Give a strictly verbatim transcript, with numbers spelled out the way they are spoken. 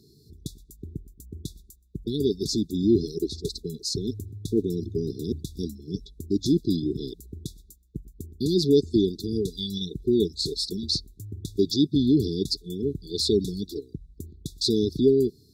Now that the C P U head is just about set, we're going to go ahead and mount the G P U head. As with the entire Allenow cooling systems, the G P U heads are also modular. So if you're